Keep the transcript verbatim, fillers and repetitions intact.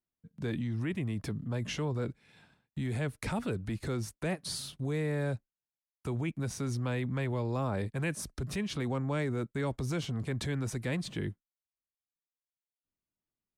that you really need to make sure that you have covered, because that's where the weaknesses may, may well lie. And that's potentially one way that the opposition can turn this against you.